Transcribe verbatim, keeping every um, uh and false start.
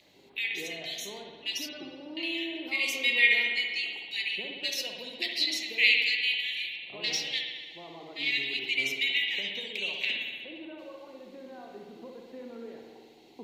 फिर इसमें मैं डाल देती हूँ हरी, बस उसको अच्छे से फ्राई कर देना है। लहसुन फिर इसमें मैं डाल दूँगी